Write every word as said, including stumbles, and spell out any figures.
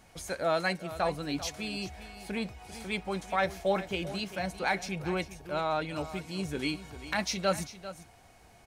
uh, nineteen thousand H P, three point five, four K defense to actually do it, uh, you know, pretty easily. And she does it